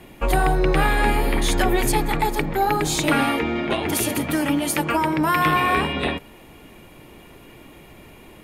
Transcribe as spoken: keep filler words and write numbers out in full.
Думаешь, что влететь на этот bullshit? Ты с этой дурой не знакома.